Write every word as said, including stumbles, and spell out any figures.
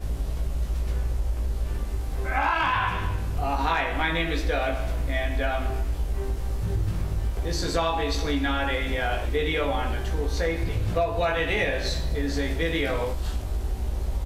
Ah! Uh, hi, my name is Doug, and um, this is obviously not a uh, video on the tool safety, but what it is, is a video